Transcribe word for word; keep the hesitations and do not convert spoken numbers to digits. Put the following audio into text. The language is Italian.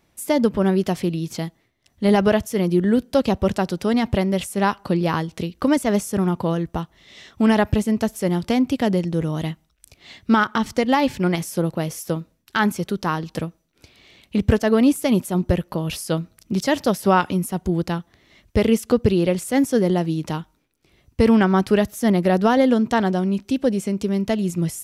Sé dopo una vita felice. L'elaborazione di un lutto che ha portato Tony a prendersela con gli altri, come se avessero una colpa. Una rappresentazione autentica del dolore. Ma Afterlife non è solo questo, anzi è tutt'altro. Il protagonista inizia un percorso, di certo a sua insaputa, per riscoprire il senso della vita, per una maturazione graduale lontana da ogni tipo di sentimentalismo